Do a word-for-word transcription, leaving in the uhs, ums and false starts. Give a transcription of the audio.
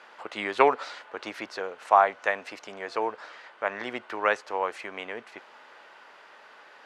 forty years old, but if it's uh, five, ten, fifteen years old, then leave it to rest for a few minutes.